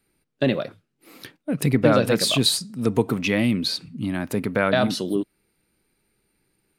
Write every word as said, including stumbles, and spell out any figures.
Anyway. I think about, I that's think about. just the book of James. You know, I think about. Absolutely.